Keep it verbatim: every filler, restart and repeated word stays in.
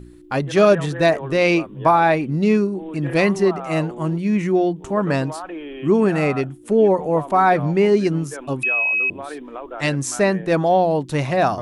I judge that they, by new, invented, and unusual torments, ruinated four or five millions of and sent them all to hell.